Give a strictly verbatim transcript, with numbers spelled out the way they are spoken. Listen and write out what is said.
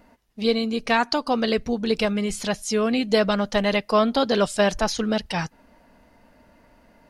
Viene indicato come le pubbliche amministrazioni debbano tenere conto dell'offerta sul mercato.